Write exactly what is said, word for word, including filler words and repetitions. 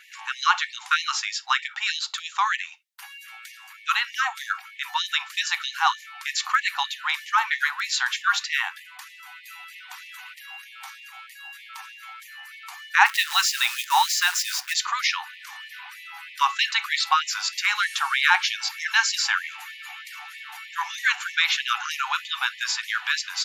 and logical fallacies like appeals to authority. But in nightmare involving physical health, it's critical to read primary research firsthand. Active listening with all senses is crucial. Authentic responses tailored to reactions are necessary. For more information on how to implement this in your business,